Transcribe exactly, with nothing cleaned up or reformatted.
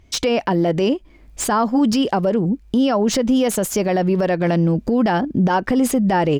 ಅಷ್ಟೇ ಅಲ್ಲದೆ ಸಾಹೂಜಿ ಅವರು ಈ ಔಷಧೀಯ ಸಸ್ಯಗಳ ವಿವರಗಳನ್ನು ಕೂಡ ದಾಖಲಿಸಿದ್ದಾರೆ.